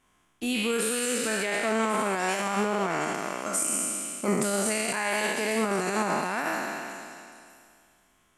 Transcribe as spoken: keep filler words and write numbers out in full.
Y pues, pues ya con una enfermedad más normal. Pues sí. Entonces, ¿a él lo quieres mandar a matar?